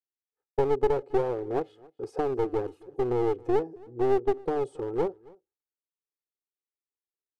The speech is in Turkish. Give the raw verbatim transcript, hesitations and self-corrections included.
Onu bırak ya Ömer, sen de gel Umeyr diye buyurduktan sonra